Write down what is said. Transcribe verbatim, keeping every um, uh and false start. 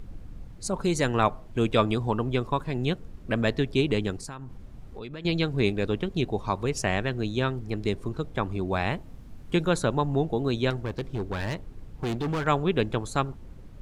Sau khi sàng lọc, lựa chọn những hộ nông dân khó khăn nhất, đảm bảo tiêu chí để nhận sâm, Ủy ban Nhân dân huyện đã tổ chức nhiều cuộc họp với xã và người dân nhằm tìm phương thức trồng hiệu quả. Trên cơ sở mong muốn của người dân về tính hiệu quả, huyện Tumorong quyết định trồng sâm